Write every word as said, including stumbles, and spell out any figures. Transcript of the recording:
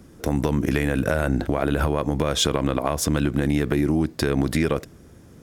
تنضم إلينا الآن وعلى الهواء مباشرة من العاصمة اللبنانية بيروت مديرة